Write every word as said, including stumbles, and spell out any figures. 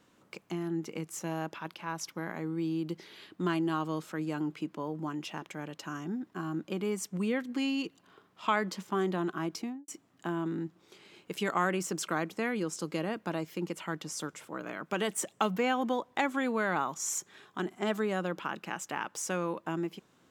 and it's a podcast where I read my novel for young people, one chapter at a time. Um, it is weirdly hard to find on iTunes. Um, if you're already subscribed there, you'll still get it, but I think it's hard to search for there. But it's available everywhere else on every other podcast app. So um, if you